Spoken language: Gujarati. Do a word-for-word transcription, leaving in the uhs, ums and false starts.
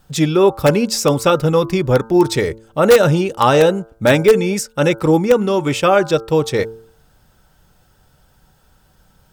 જિલ્લો ખનિજ સંસાધનોથી ભરપૂર છે અને અહીં આયર્ન, મેંગેનીઝ અને ક્રોમિયમનો વિશાળ જથ્થો છે.